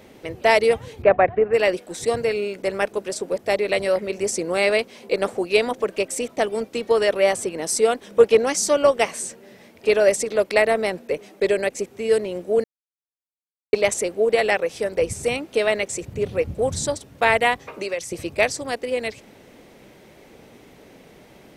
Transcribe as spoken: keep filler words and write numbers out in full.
Que a partir de la discusión del, del marco presupuestario del año dos mil diecinueve eh, nos juguemos porque exista algún tipo de reasignación, porque no es solo gas, quiero decirlo claramente, pero no ha existido ninguna que le asegure a la región de Aysén que van a existir recursos para diversificar su matriz energética.